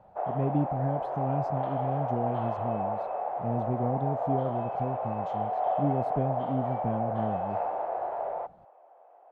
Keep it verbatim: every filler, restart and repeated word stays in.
It may be perhaps the last night we may enjoy in these halls, and as we go to the field with a clear conscience, we will spend the eve of battle merrily.